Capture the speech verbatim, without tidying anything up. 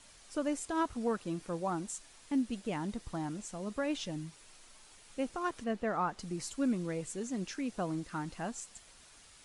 so they stopped working for once and began to plan the celebration. They thought that there ought to be swimming races and tree-felling contests,